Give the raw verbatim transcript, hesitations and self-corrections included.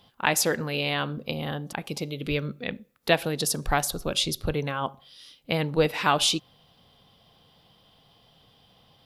I certainly am. And I continue to be definitely just impressed with what she's putting out and with how she